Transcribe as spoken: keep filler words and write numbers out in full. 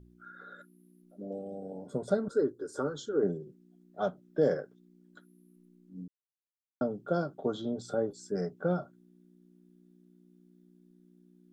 あのその債務整理ってさん種類あって、なんか個人再生か、